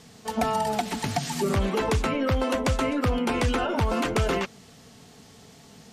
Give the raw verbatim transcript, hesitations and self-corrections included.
रंगपती रंगपती रंगीला